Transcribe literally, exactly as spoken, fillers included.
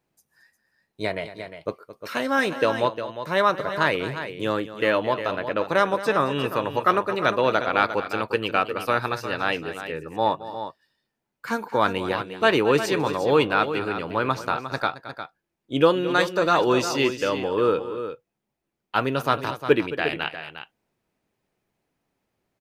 いやね、僕、台湾行って思っ台湾とかタイにおいて思ったんだけど、これはもちろん、その他の国がどうだから、こっちの国がとかそういう話じゃないんですけれども、韓国はね、やっぱり美味しいもの多いなっていうふうに思いました。なんか、いろんな人が美味しいって思う、アミノ酸たっぷりみたいな。